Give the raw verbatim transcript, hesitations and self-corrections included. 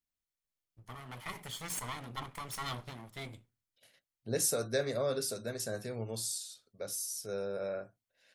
انت ما ما لحقتش لسه يعني قدامك كام سنة وت- وتيجي. لسه قدامي اه لسه قدامي سنتين ونص بس. آه